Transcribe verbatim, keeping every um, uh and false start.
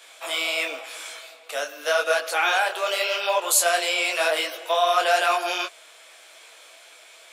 كذبت عاد المرسلين إذ قال لهم